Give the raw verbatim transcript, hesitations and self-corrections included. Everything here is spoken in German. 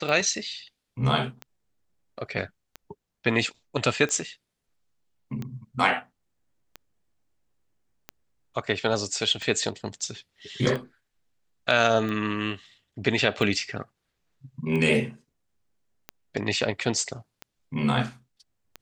dreißig? Nein. Okay. Bin ich unter vierzig? Nein. Okay, ich bin also zwischen vierzig und fünfzig. Ja. Ähm, bin ich ein Politiker? Nee. Bin ich ein Künstler? Nein.